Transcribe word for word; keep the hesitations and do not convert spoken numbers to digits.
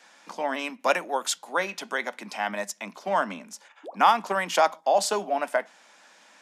chlorine, but it works great to break up contaminants and chloramines. Non-chlorine shock also won't affect